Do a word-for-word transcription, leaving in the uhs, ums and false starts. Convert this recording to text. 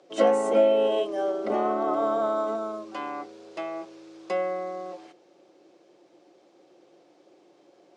Just sing along.